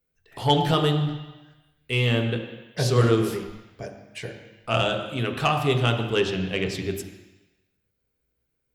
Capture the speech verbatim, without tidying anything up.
Homecoming and That's sort of movie, but sure. Uh, you know, Coffee and Contemplation, I guess you could